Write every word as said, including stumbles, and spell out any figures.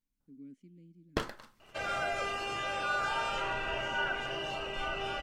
The worthy lady laughed.